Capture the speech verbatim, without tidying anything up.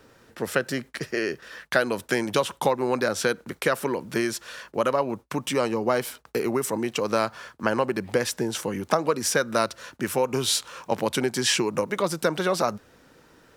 prophetic uh, kind of thing. He just called me one day and said, be careful of this. Whatever would put you and your wife away from each other might not be the best things for you. Thank God he said that before those opportunities showed up, because the temptations are